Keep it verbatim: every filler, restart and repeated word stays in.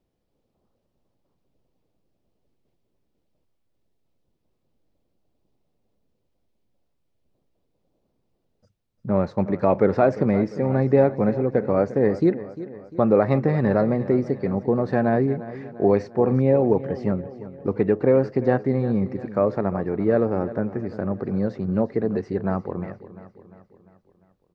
No, es complicado, pero sabes que me diste una idea con eso lo que acabaste de decir. Cuando la gente generalmente dice que no conoce a nadie, o es por miedo u opresión. Lo que yo creo es que ya tienen identificados a la mayoría de los asaltantes y están oprimidos y no quieren decir nada por miedo.